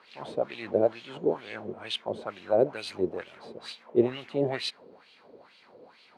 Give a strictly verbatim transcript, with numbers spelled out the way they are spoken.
responsabilidade dos governos, a responsabilidade das lideranças. Ele não tinha